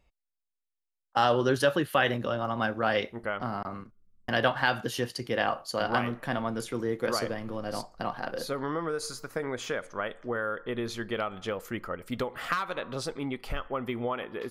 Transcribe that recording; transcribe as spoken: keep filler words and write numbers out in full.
Uh, well, there's definitely fighting going on on my right. Okay. Um, and I don't have the shift to get out, so right. I'm kind of on this really aggressive right. angle, and I don't, I don't have it. So remember, this is the thing with shift, right? Where it is your get out of jail free card. If you don't have it, it doesn't mean you can't one v one it.